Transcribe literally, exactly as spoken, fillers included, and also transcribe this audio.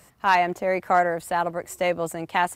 Hi, I'm Terry Carter of Saddlebrook Stables in Castle